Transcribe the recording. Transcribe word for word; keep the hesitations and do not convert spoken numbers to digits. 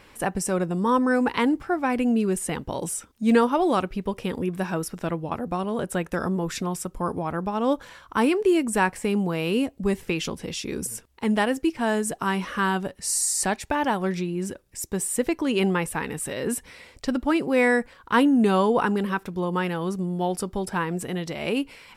this episode of The Mom Room and providing me with samples. You know how a lot of people can't leave the house without a water bottle? It's like their emotional support water bottle. I am the exact same way with facial tissues. And that is because I have such bad allergies, specifically in my sinuses, to the point where I know I'm going to have to blow my nose multiple times in a day.